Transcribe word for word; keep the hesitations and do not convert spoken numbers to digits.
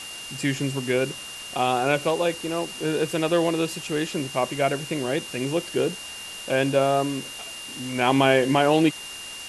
Institutions were good. Uh, and I felt like, you know, it's another one of those situations. Poppy got everything right. Things looked good. And um, now my, my only